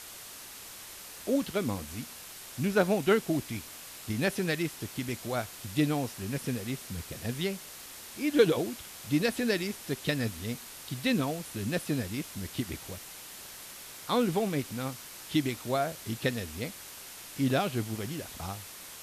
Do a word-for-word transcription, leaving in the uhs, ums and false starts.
Autrement dit, nous avons d'un côté des nationalistes québécois qui dénoncent le nationalisme canadien et de l'autre, des nationalistes canadiens qui dénoncent le nationalisme québécois. Enlevons maintenant Québécois et Canadiens, et là je vous relis la phrase.